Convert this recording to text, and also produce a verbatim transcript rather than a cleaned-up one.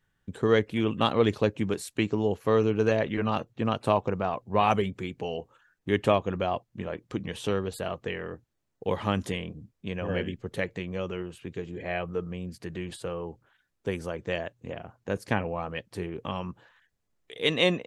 correct you, not really correct you, but speak a little further to that. You're not you're not talking about robbing people. You're talking about, you know, like putting your service out there or hunting, you know, right. maybe protecting others because you have the means to do so, things like that. Yeah, that's kind of where I'm at too. Um, and and